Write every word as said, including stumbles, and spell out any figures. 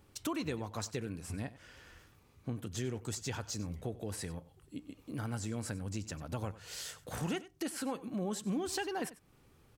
一人で沸かしてるんですね。ほんとじゅうろく、なな、はちの高校生をななじゅうよんさいのおじいちゃんが。だからこれってすごいもう申し訳ないです。